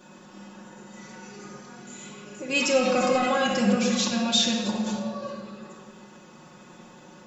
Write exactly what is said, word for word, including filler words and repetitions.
Видео, как ломают игрушечную машинку.